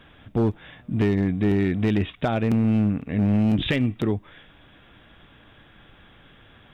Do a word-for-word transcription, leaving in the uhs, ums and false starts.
de, de, del estar en un, en un centro